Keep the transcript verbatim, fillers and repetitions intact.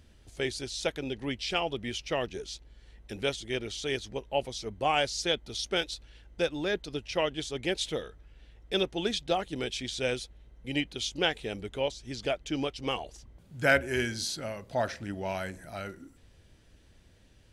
faces second-degree child abuse charges. Investigators say it's what Officer Bias said to Spence that led to the charges against her. In a police document, she says, "You need to smack him because he's got too much mouth." That is uh, partially why I